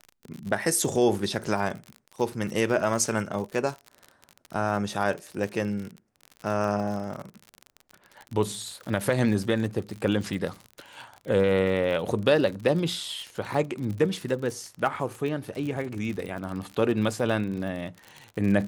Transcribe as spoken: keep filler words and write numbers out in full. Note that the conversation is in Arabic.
بحسه خوف بشكل عام. خوف من ايه بقى مثلا او كده؟ آه مش عارف، لكن آه بص انا فاهم نسبيا اللي انت بتتكلم فيه ده. آه وخد بالك ده مش في حاجه، ده مش في ده بس، ده حرفيا في اي حاجه جديده. يعني هنفترض مثلا آه، انك